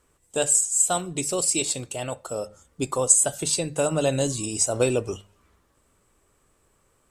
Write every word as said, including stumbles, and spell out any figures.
Thus, some dissociation can occur because sufficient thermal energy is available.